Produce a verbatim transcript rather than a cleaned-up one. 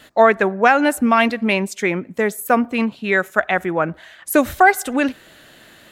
or the wellness-minded mainstream, there's something here for everyone. So first, we'll